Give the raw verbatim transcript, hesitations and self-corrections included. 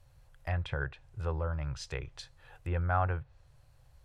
entered the learning state. The amount of